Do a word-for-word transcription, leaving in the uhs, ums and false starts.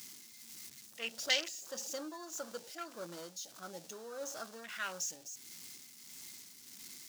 They placed the symbols of the pilgrimage on the doors of their houses.